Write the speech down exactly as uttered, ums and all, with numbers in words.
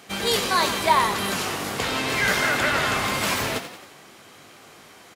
Eat my death!